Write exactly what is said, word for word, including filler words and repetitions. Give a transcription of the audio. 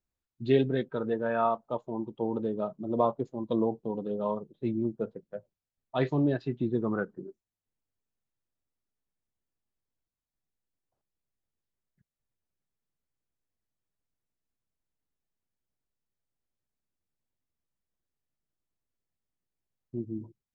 Jail break कर देगा या आपका फोन को तोड़ देगा, मतलब आपके फोन का लॉक तोड़ देगा और उसे यूज कर सकता है। आईफोन में ऐसी चीजें कम रहती है। हम्म, हम्म।